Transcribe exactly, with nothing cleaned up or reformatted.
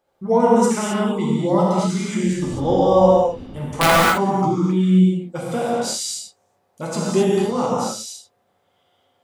One of this kind of movie, you want these creatures to blow up in practical, goofy effects. That's a big plus.